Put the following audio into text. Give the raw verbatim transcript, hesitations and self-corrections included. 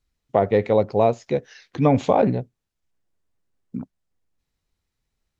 pá, que é aquela clássica que não falha.